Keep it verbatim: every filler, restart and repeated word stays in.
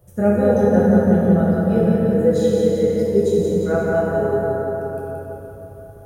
Страна уже давно принимает меры для защиты и обеспечения прав народа.